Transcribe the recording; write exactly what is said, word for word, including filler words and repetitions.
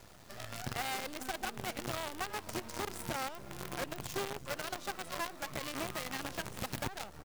آه اللي صدمني انه ما عطيت فرصه انه تشوف انه انا شخص حافظه كلماتها، يعني انا شخص بحضرها